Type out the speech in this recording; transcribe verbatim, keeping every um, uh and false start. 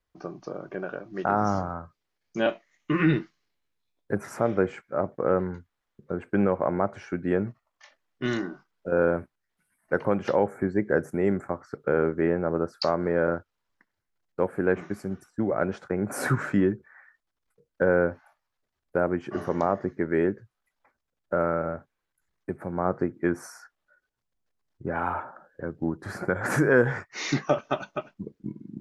und, und äh, generell Medien. Ah, Ja. interessant, weil ich hab, ähm, also ich bin noch am Mathe studieren. Mm. Äh, da konnte ich auch Physik als Nebenfach äh, wählen, aber das war mir doch vielleicht ein bisschen zu anstrengend, zu viel. Äh, da habe ich Informatik gewählt. Äh, Informatik ist, ja, ja gut. Das, äh,